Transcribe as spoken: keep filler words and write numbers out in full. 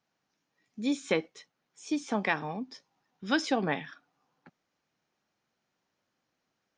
dix-sept, six cent quarante, Vaux-sur-Mer